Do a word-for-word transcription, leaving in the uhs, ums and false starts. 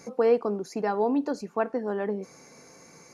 puede conducir a vómitos y fuertes dolores de